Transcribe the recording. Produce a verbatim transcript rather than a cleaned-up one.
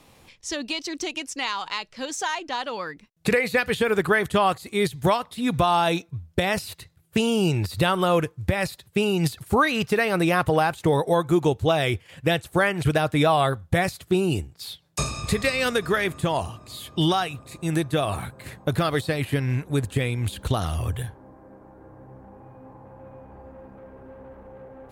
So get your tickets now at cosi dot org. Today's episode of The Grave Talks is brought to you by Best Fiends. Download Best Fiends free today on the Apple App Store or Google Play. That's friends without the R, Best Fiends. Today on The Grave Talks, Light in the Dark, a conversation with James Cloud.